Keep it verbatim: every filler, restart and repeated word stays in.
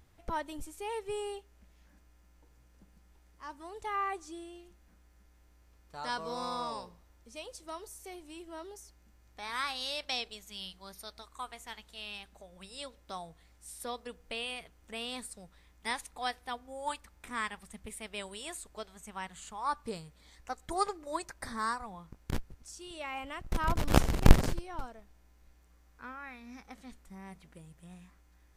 Podem se servir. À vontade. Tá, tá bom. bom. Gente, vamos se servir, vamos. Pera aí, babyzinho. Eu só tô conversando aqui com o Wilton sobre o preço das coisas. Tá muito caro. Você percebeu isso quando você vai no shopping? Tá tudo muito caro. Tia, é Natal. Vamos se divertir, ora. Ai, é verdade, baby.